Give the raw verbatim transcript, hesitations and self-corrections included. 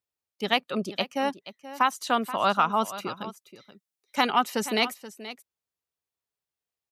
direkt um die Ecke, fast schon vor eurer Haustüre. Kein Ort für Snacks,